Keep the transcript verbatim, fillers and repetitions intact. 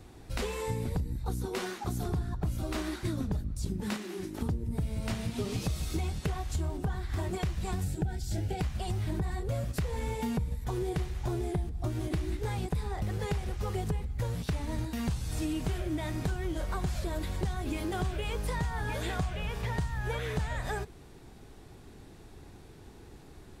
어서와 어서와 어서와 나와 멋진 밤을 보내. 내가 좋아하는 향수와 샴페인 하나면 돼. 오늘은 오늘은 오늘은 나의 사랑을 보게 될 거야. 지금 난 블루 오션 너의 놀이터. 내 마음